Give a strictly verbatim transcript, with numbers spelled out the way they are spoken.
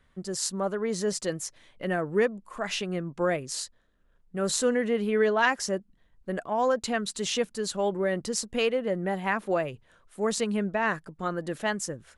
to smother resistance in a rib-crushing embrace. No sooner did he relax it than all attempts to shift his hold were anticipated and met halfway, forcing him back upon the defensive.